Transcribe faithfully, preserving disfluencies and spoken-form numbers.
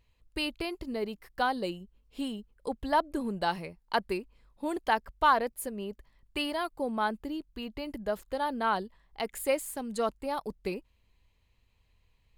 patent ਨਿਰੀਖਕਾਂ ਲਈ ਹੀ ਉਪਲਬਧ ਹੁੰਦਾ ਹੈ ਅਤੇ ਹੁਣ ਤੱਕ ਭਾਰਤ ਸਮੇਤ ਤੇਰਾਂ ਕੌਮਾਂਤਰੀ ਪੇਟੈਂਟ ਦਫ਼ਤਰਾਂ ਨਾਲ ਐਕਸੈਸ ਸਮਝੌਤਿਆਂ ਉੱਤੇ